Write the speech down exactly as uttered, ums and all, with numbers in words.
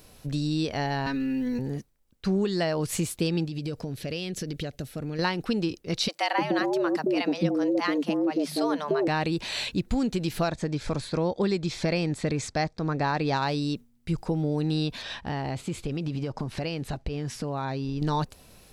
di ehm, tool o sistemi di videoconferenza o di piattaforme online, quindi ci terrei un attimo a capire meglio con te anche quali sono magari i punti di forza di Force o le differenze rispetto magari ai più comuni eh, sistemi di videoconferenza, penso ai noti